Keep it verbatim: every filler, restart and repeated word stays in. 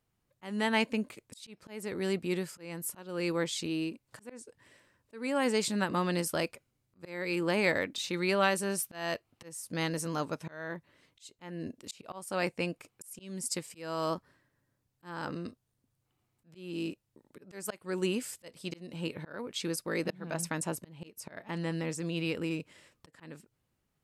And then I think she plays it really beautifully and subtly where she, because there's the realization in that moment is like very layered. She realizes that this man is in love with her. And she also, I think, seems to feel um, the, there's like relief that he didn't hate her, which she was worried that mm-hmm. her best friend's husband hates her. And then there's immediately the kind of